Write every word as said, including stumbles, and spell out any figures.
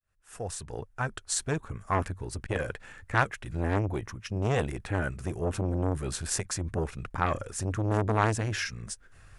Forcible, outspoken articles appeared, couched in language which nearly turned the autumn manoeuvres of six important powers into mobilizations.